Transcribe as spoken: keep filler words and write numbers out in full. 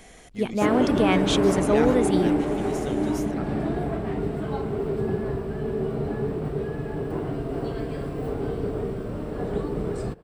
Yet now and again she was as old as Eve.